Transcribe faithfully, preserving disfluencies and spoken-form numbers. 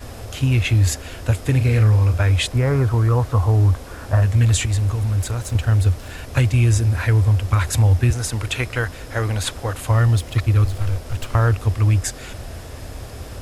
key issues that Fine Gael are all about, the areas where we also hold uh, the ministries and government. So that's in terms of ideas and how we're going to back small business in particular, how we're going to support farmers, particularly those who've had a, a tired couple of weeks.